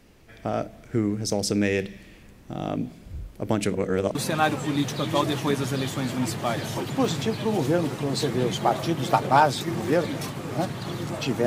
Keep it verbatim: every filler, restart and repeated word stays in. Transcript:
uh, who has also made um, a bunch of... O cenário político atual depois das eleições municipais? Muito positivo para o governo, porque você vê os partidos da base do governo, né, tiveram